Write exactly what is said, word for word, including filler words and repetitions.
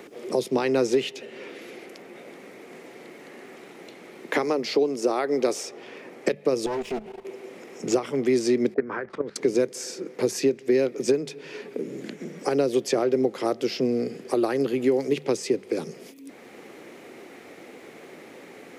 aus meiner Sicht kann man schon sagen, dass etwa solche Sachen, wie sie mit dem Heizungsgesetz passiert wär, sind, einer sozialdemokratischen Alleinregierung nicht passiert wären.